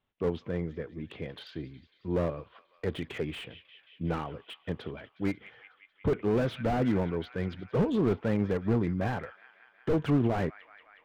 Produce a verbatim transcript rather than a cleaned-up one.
those things that we can't see: love, education, knowledge, intellect. We put less value on those things, but those are the things that really matter. Go through life